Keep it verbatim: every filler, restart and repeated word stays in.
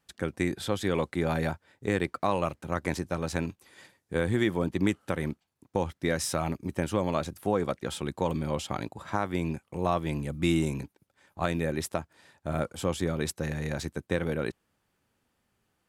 opiskeltiin sosiologiaa ja Erik Allard rakensi tällaisen hyvinvointimittarin pohtiessaan, miten suomalaiset voivat, jos oli kolme osaa, niin kuin having, loving ja being, aineellista, sosiaalista ja, ja sitten terveydellistä.